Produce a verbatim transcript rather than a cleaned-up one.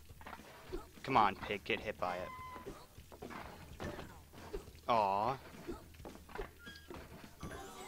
Come on, pig, get hit by it. Aww.